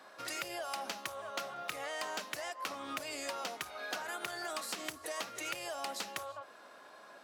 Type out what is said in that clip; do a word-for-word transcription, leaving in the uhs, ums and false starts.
Tío, quédate conmigo para amarnos sin testigos.